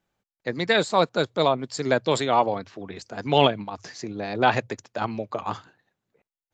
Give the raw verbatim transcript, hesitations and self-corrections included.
Et mitä jos alettaisiin pelaa nyt silleen tosi avointa foodista, että molemmat silleen, lähettekö tähän mukaan?